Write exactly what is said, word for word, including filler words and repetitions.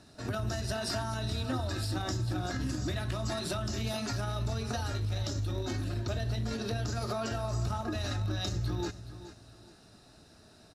Promesas y no Santa, mira cómo sonríen Cowboy Sargento, para teñir de rojo los pavimentos.